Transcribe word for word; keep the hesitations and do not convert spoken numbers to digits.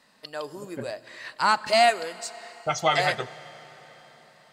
know who we were. Our parents. That's why we uh, had the.